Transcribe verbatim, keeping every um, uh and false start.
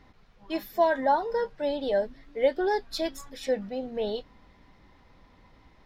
If for longer period, regular checks should be made.